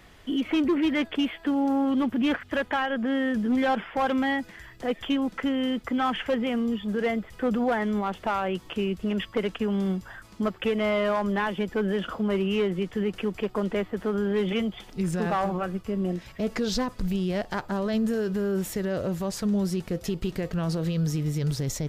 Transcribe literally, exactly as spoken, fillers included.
E sem dúvida que isto não podia retratar de, de melhor forma aquilo que, que nós fazemos durante todo o ano, lá está, e que tínhamos que ter aqui um, uma pequena homenagem a todas as romarias e tudo aquilo que acontece a todas as gentes de Portugal, basicamente. É que já podia, a, além de, de ser a, a vossa música típica que nós ouvimos e dizemos essa é